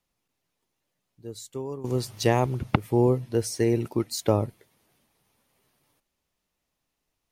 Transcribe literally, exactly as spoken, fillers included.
The store was jammed before the sale could start.